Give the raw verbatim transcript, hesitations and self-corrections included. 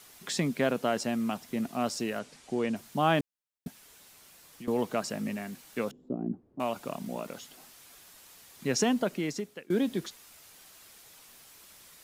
yksinkertaisemmatkin asiat kuin maineen julkaiseminen jossain alkaa muodostua. Ja sen takia sitten yritykset